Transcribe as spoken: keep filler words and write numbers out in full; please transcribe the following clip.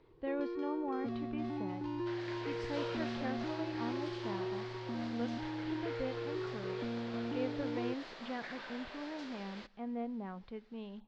There was no more to be said. He placed her carefully on the saddle, looked to the bit and curb, gave the reins gently into her hand, and then mounted me.